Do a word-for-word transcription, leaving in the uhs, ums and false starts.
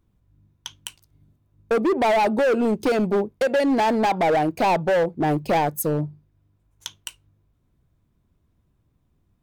Obi gbara goolu nke mbụ ebe Nnanna gbara nke abụọ na nke atọ.